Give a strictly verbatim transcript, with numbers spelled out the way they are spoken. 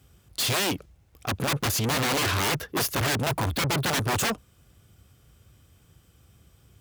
چھی! اپنے پسینے والے ہاتھ اس طرح اپنے کرتے پر تو نہ پوچھو۔